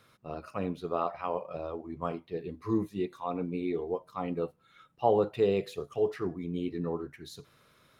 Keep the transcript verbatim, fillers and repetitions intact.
uh, claims about how uh, we might uh, improve the economy or what kind of politics or culture we need in order to support